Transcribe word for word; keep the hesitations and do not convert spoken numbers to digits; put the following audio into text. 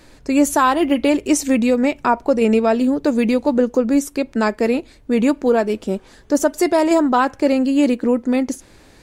तो ये सारे डिटेल इस वीडियो में आपको देने वाली हूँ, तो वीडियो को बिल्कुल भी स्किप ना करें, वीडियो पूरा देखें। तो सबसे पहले हम बात करेंगे ये रिक्रूटमेंट